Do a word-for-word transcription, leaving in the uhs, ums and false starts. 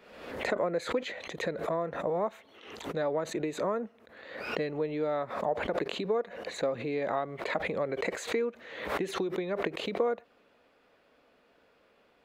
Tap on the switch to turn it on or off. Now once it is on, then when you uh, open up the keyboard, so here I'm tapping on the text field, this will bring up the keyboard.